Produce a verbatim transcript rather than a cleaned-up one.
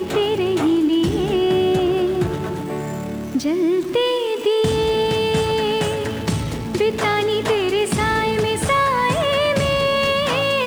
तेरे ही लिए जलते दिए बितानी तेरे साए में साए में